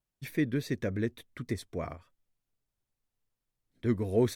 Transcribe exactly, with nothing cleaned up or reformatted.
Il fait de ses tablettes tout espoir. De grosses